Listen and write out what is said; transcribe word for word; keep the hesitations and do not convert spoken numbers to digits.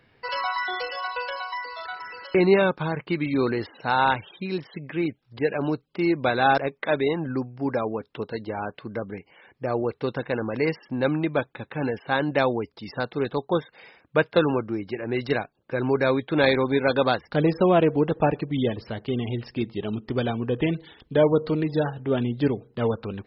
Keeniyaa paarkii biyyoolessaa Hillsgate jedhamutti balaa dhaqqabeen lubbuu daawwattoota ja'atu dabre. Daawwattoota kana malees namni bakka kana isaan daawwachiisaa ture tokkos battaluma du'e jedhamee jira. Galmoo daawwitu Naayiroobii irraa gabaase. Kaleessa waaree booda paarkii biyyaalessaa Keeniyaa Hillsgate jedhamutti balaa mudateen daawwattoonni ja'a du'anii jiru. Daawwattoonni